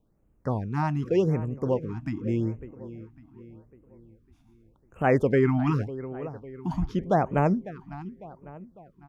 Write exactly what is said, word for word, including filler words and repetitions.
ก่อนหน้านี้ก็ยังเห็นทำตัวปกติดีใครจะไปรู้ล่ะอ๋อคิดแบบนั้น